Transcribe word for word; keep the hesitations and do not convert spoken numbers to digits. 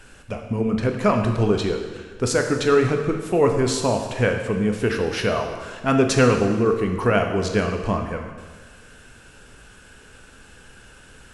That moment had come to Politian. The secretary had put forth his soft head from the official shell, and the terrible lurking crab was down upon him.